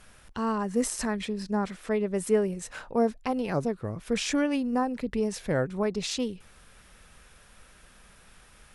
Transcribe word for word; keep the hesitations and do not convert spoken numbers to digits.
Ah, this time she was not afraid of Azilia's or of any other girl, for surely none could be as fair and white as she.